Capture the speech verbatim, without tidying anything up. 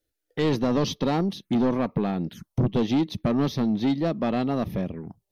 És de dos trams i dos replans, protegits per una senzilla barana de ferro.